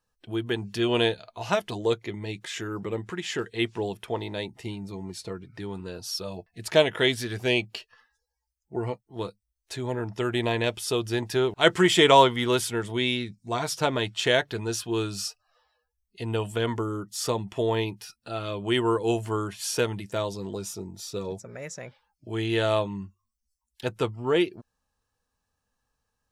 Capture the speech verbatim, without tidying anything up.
We've been doing it. I'll have to look and make sure, but I'm pretty sure April of twenty nineteen is when we started doing this. So it's kind of crazy to think we're, what, two hundred thirty-nine episodes into it. I appreciate all of you listeners. We, last time I checked, and this was in November some point, uh, we were over seventy thousand listens. So that's amazing. We, um, at the rate...